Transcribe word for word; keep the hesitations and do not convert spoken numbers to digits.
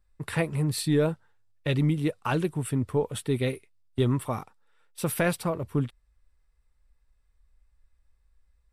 omkring hende siger, at Emilie aldrig kunne finde på at stikke af hjemmefra, så fastholder politiet